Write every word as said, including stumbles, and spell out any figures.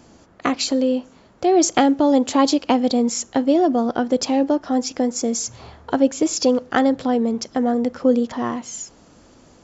Actually, there is ample and tragic evidence available of the terrible consequences of existing unemployment among the coolie class.